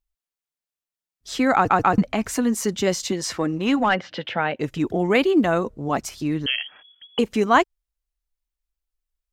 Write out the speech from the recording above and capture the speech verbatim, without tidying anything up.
Here are, are, are excellent suggestions for new wines to try if you already know what you like. If you like